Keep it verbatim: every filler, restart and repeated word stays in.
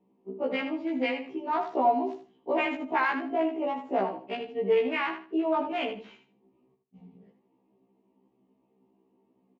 Podemos dizer que nós somos o resultado da interação entre o D N A e o ambiente.